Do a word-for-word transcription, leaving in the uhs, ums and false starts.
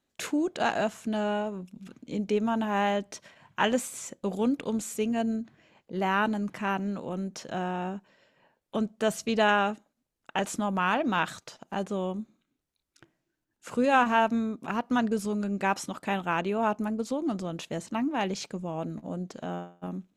tut eröffne, indem man halt alles rund ums Singen lernen kann und, äh, und das wieder als normal macht. Also früher haben, hat man gesungen, gab es noch kein Radio, hat man gesungen, sonst wäre es langweilig geworden. Und ähm,